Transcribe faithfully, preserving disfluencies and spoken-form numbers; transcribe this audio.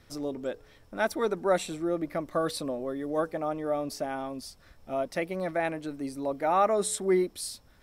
a little bit. And that's where the brushes really become personal, where you're working on your own sounds, uh, taking advantage of these legato sweeps